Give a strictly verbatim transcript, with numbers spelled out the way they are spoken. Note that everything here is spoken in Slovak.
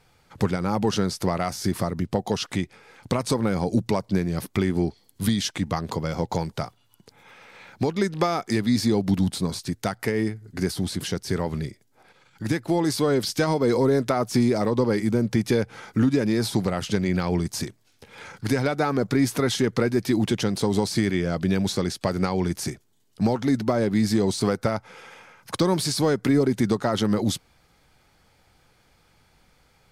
Podľa náboženstva, rasy, farby pokožky, pracovného uplatnenia vplyvu, výšky bankového konta. Modlitba je víziou budúcnosti takej, kde sú si všetci rovní. Kde kvôli svojej vzťahovej orientácii a rodovej identite ľudia nie sú vraždení na ulici. Kde hľadáme prístrešie pre deti utečencov zo Sýrie, aby nemuseli spať na ulici. Modlitba je víziou sveta, v ktorom si svoje priority dokážeme usporiadať